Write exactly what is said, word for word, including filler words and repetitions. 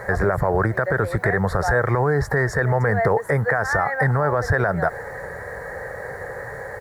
Es la favorita, pero si queremos hacerlo, este es el momento, en casa, en Nueva Zelanda.